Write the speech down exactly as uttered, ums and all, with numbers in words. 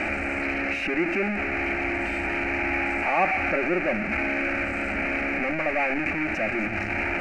ശരിക്കും ആ പ്രകൃതം നമ്മളത് അനുഭവിച്ചറിയും.